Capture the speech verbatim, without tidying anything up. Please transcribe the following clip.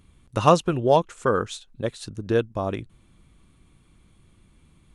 The husband walked first next to the dead body.